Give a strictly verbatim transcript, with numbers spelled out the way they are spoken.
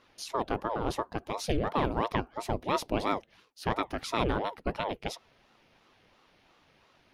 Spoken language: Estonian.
saadab oma Sokratesi jõgeluhoida asub lesbosel, saadetakse elama põgenikes.